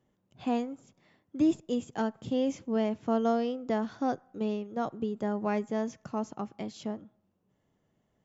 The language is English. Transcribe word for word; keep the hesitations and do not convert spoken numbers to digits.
hence this is a case where following the herd may not be the wisest course of action